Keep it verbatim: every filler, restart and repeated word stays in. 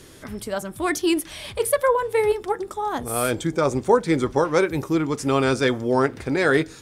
from twenty fourteen's, except for one very important clause. Uh, in twenty fourteen's report, Reddit included what's known as a warrant canary,